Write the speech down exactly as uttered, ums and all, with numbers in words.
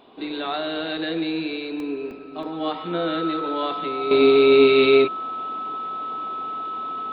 للعالمين الرحمن الرحيم